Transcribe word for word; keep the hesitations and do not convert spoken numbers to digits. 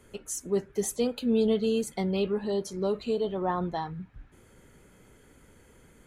with distinct communities and neighborhoods located around them.